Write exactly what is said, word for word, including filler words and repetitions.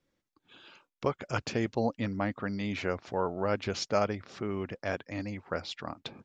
Book a table in Micronesia for Rajasthani food at any restaurant